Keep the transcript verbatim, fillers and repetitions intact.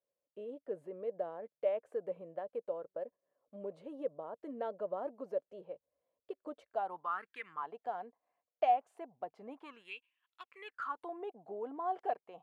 ایک ذمہ دار ٹیکس دہندہ کے طور پر، مجھے یہ بات ناگوار گزرتی ہے کہ کچھ کاروبار کے مالکان ٹیکس سے بچنے کے لیے اپنے کھاتوں میں گول مال کرتے ہیں۔